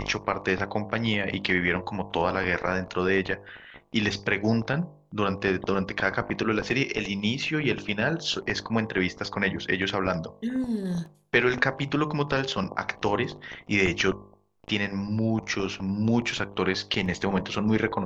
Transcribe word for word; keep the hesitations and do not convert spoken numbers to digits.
hecho parte de esa compañía y que vivieron como toda la guerra dentro de ella, y les preguntan durante, durante cada capítulo de la serie, el inicio y el final so- es como entrevistas con ellos, ellos hablando. Mm, Pero el capítulo como tal son actores y de hecho tienen muchos, muchos actores que en este momento son muy reconocidos